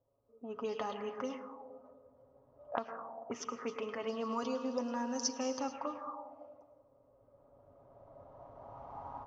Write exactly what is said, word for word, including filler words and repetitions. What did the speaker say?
ये घेर डाल लेते हैं। अब इसको फिटिंग करेंगे। मोरी अभी बनाना सिखाया था आपको।